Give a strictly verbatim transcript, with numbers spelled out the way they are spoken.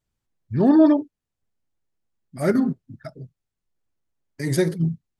Non, non, non. Ah non, exactement.